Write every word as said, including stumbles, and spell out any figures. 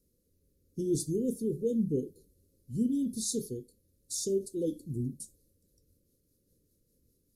He is the author of one book, Union Pacific, Salt Lake Route.